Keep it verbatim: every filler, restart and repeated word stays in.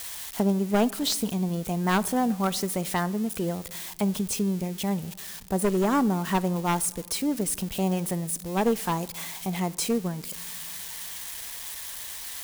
Having vanquished the enemy, they mounted on horses they found in the field and continued their journey. Baziliamo, having lost but two of his companions in this bloody fight, and had two wounded.